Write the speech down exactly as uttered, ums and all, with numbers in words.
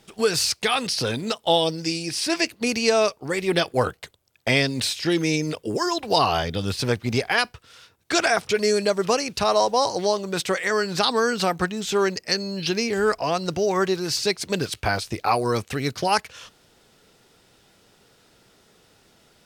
Wisconsin on the Civic Media Radio Network and streaming worldwide on the Civic Media app. Good afternoon, everybody. Todd Alba, along with Mister Aaron Zommers, our producer and engineer on the board. It is six minutes past the hour of three o'clock.